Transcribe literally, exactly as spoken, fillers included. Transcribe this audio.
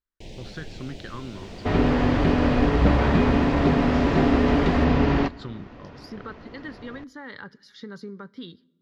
Jag har sett så mycket annat. Som, ja. Sympati, jag vill inte säga att känna sympati.